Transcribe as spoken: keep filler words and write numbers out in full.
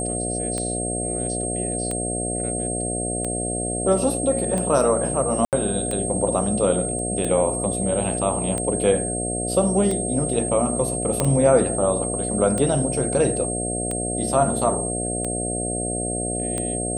Entonces es una estupidez, realmente. Pero yo siento que es raro, es raro, ¿no? El, el comportamiento del- de los consumidores en Estados Unidos, porque son muy inútiles para unas cosas, pero son muy hábiles para otras. Por ejemplo, entienden mucho el crédito y saben usarlo. Sí,